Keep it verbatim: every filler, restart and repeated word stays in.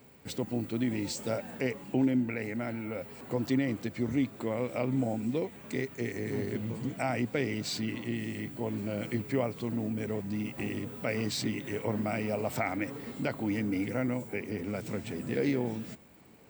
questo punto di vista è un emblema, il continente più ricco al, al mondo che eh, ha i paesi eh, con il più alto numero di eh, paesi eh, ormai alla fame da cui emigrano e eh, la tragedia. Io